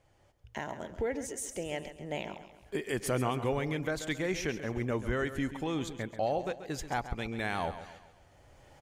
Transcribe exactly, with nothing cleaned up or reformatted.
Alan, where does it stand now? It's an ongoing investigation, and we know very few clues, and all that is happening now